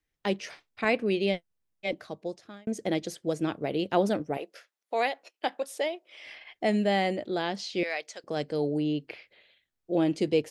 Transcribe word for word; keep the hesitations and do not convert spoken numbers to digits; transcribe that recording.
I tried reading it a couple times, and I just was not ready. I wasn't ripe for it, I would say. And then last year, I took, like, a week, went to big